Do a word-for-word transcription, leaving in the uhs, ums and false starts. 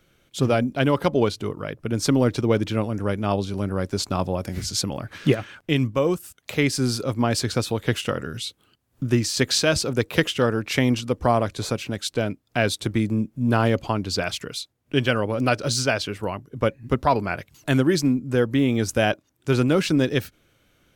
So that I know a couple ways to do it right, but in similar to the way that you don't learn to write novels, you learn to write this novel, I think this is similar. Yeah. In both cases of my successful Kickstarters, the success of the Kickstarter changed the product to such an extent as to be nigh upon disastrous. In general, but not disastrous, wrong, but but problematic. And the reason there being is that there's a notion that if